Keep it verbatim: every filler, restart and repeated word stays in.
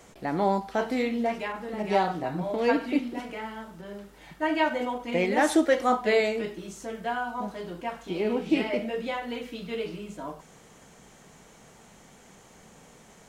La montre, tu la gardes, la garde, la montre, tu la gardes. La garde est montée, la, la soupe est trempée. Petit soldat rentré de quartier, oui. J'aime bien les filles de l'église en